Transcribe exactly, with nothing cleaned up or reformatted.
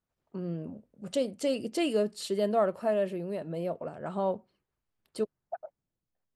嗯，我这这这个时间段儿的快乐是永远没有了。然后